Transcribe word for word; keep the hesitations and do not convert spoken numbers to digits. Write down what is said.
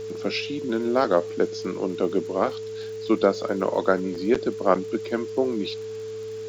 verschiedenen Lagerplätzen untergebracht, sodass eine organisierte Brandbekämpfung nicht